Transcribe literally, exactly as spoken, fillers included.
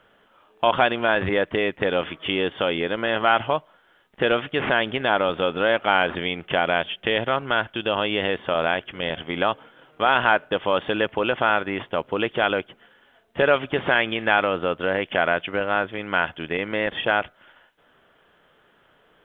آخرین وضعیت ترافیکی سایر محورها: ترافیک سنگین در آزادراه قزوین، کرج، تهران، محدوده‌های حصارک، مهرویلا و حد فاصل پل فردیس تا پل کلاک. ترافیک سنگین در آزادراه کرج به قزوین، محدوده مهرشهر،